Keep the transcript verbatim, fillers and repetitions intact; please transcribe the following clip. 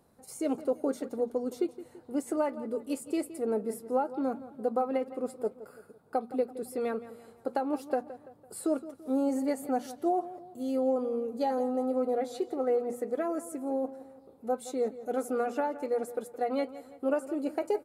Всем, кто хочет его получить, высылать буду, естественно, бесплатно, добавлять просто к комплекту семян, потому что сорт неизвестно что, и он, я на него не рассчитывала, я не собиралась его вообще размножать или распространять. Но раз люди хотят,